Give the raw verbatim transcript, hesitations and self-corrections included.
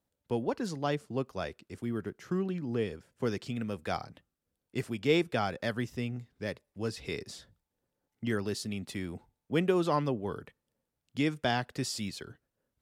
But what does life look like if we were to truly live for the kingdom of God? If we gave God everything that was His? You're listening to Windows on the Word. Give back to Caesar.